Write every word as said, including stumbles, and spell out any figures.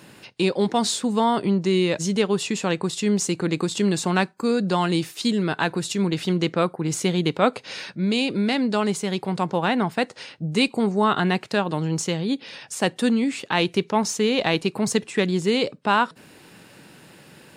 Et on pense souvent, une des idées reçues sur les costumes, c'est que les costumes ne sont là que dans les films à costumes ou les films d'époque ou les séries d'époque. Mais même dans les séries contemporaines, en fait, dès qu'on voit un acteur dans une série, sa tenue a été pensée, a été conceptualisée par